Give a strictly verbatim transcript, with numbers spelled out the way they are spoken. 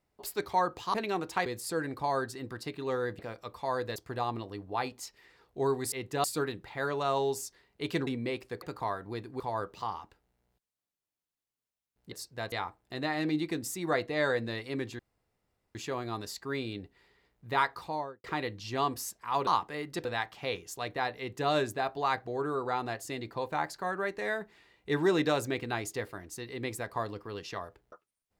The card, depending on the type, it's certain cards in particular, a, a card that's predominantly white, or it does certain parallels, it can remake the card with, with card pop. Yes, that's, yeah. And that, I mean, you can see right there in the image you're showing on the screen, that card kind of jumps out up into that case. Like that, it does, that black border around that Sandy Koufax card right there, it really does make a nice difference. It, it makes that card look really sharp.